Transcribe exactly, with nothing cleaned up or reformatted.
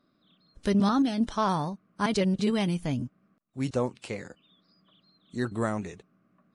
But Mom and Paul, I didn't do anything. We don't care. You're grounded.